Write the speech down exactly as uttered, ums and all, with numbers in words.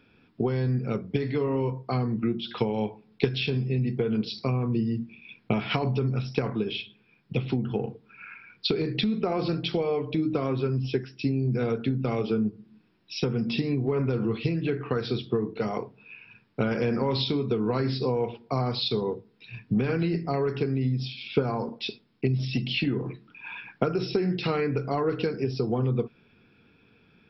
when uh, bigger armed groups called Kachin Independence Army uh, helped them establish the foothold. So in two thousand twelve, two thousand sixteen, uh, two thousand seventeen, when the Rohingya crisis broke out, uh, and also the rise of A S O, many Arakanese felt insecure. At the same time, the Arakan is one of the